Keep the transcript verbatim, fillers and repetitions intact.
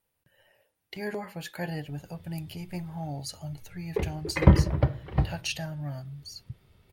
Deardorff was credited with opening gaping holes on three of Johnson's touchdown runs.